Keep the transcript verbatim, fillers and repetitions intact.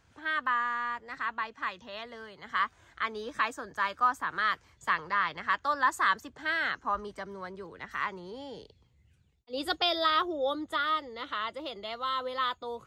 ห้าบาทนะคะใบไผ่แท้เลยนะคะอันนี้ใครสนใจก็สามารถสั่งได้นะคะต้นละสามสิบห้าพอมีจำนวนอยู่นะคะอันนี้อันนี้จะเป็นลาหูอมจันทร์นะคะจะเห็นได้ว่าเวลาโต